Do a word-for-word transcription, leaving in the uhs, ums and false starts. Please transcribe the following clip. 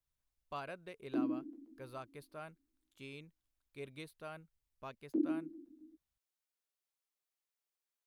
ਭਾਰਤ ਦੇ ਇਲਾਵਾ ਕਜ਼ਾਕਿਸਤਾਨ, ਚੀਨ, ਕਿਰਗਿਜ਼ਸਤਾਨ, ਪਾਕਿਸਤਾਨ